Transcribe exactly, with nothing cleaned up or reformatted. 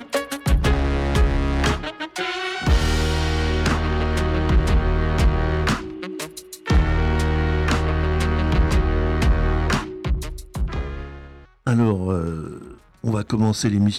Alors, euh, on va commencer l'émission